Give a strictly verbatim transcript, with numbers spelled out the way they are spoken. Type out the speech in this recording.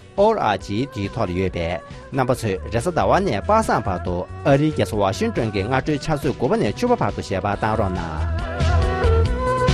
or a g di toli yue number two resada wane ba san pa do ari ge so wa shin zhen ge nga zhui cha su guo ne chu ba pa du xie ba da ron na